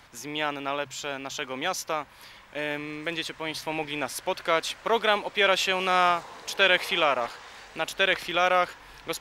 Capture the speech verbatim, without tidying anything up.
zmian na lepsze naszego miasta. Będziecie Państwo mogli nas spotkać. Program opiera się na czterech filarach. Na czterech filarach